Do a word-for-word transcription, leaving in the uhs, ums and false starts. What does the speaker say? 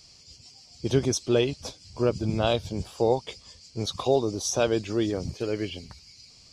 He took his plate, grabbed a knife and fork, and scolded the savagery on television.